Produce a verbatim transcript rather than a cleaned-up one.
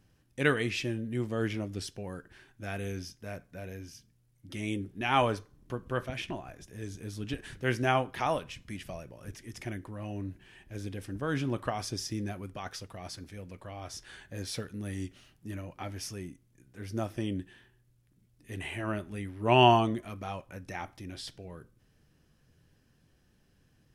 iteration, new version of the sport that is that that is gained now is pro- professionalized is is legit. There's now college beach volleyball. It's it's kind of grown as a different version. Lacrosse has seen that with box lacrosse and field lacrosse. Is certainly, you know, obviously there's nothing inherently wrong about adapting a sport